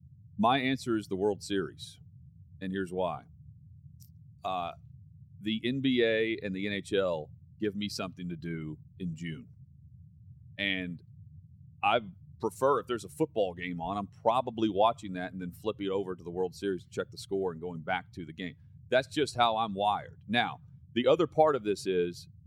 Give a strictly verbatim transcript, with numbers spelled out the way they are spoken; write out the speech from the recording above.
My answer is the World Series, and here's why. Uh, the N B A and the N H L give me something to do in June. And I prefer, if there's a football game on, I'm probably watching that and then flipping over to the World Series to check the score and going back to the game. That's just how I'm wired. Now, the other part of this is